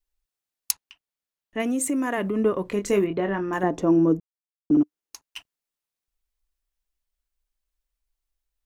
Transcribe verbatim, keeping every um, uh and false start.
Ranyisi mar adundo oket e wi daram ma ratong' modhuro.